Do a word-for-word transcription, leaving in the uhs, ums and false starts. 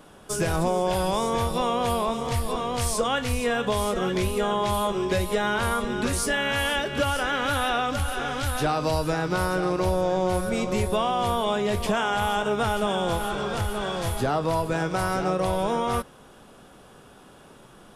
سالی یه بار میام بگم دوست دارم، جواب من رو میدی با یه کربلا، جواب من رو